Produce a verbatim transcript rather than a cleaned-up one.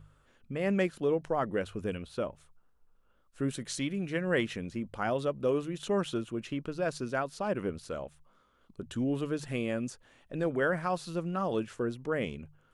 Man makes little progress within himself. Through succeeding generations, he piles up those resources which he possesses outside of himself, the tools of his hands, and the warehouses of knowledge for his brain,